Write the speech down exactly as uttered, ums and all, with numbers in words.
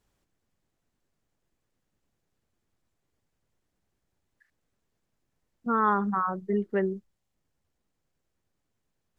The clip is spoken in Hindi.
हाँ हाँ बिल्कुल।